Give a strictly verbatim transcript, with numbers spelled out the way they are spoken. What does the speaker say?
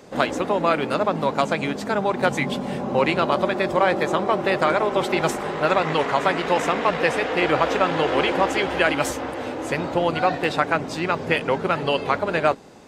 はい、外を回るななばんの笠木、内から森克行、森がまとめて捉えてさんばん手へと上がろうとしています。ななばんの笠木とさんばん手競っているはちばんの森克行であります。先頭にばん手車間縮まってろくばんの高宗が